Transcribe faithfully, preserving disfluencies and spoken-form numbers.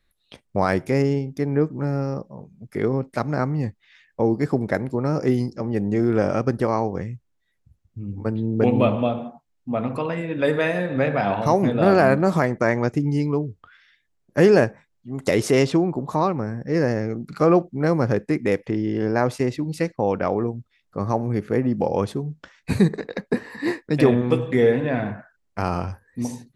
Ngoài cái cái nước nó kiểu tắm nó ấm nha. Ôi cái khung cảnh của nó y ông nhìn như là ở bên châu Âu vậy. Ừ. mình Ủa mà mình mà mà nó có lấy lấy vé vé vào không hay Không, nó là là nó hoàn toàn là thiên nhiên luôn. Ý là chạy xe xuống cũng khó mà, ý là có lúc nếu mà thời tiết đẹp thì lao xe xuống sát hồ đậu luôn, còn không thì phải đi bộ xuống. Nói ê, chung tức ghê ấy nha. ờ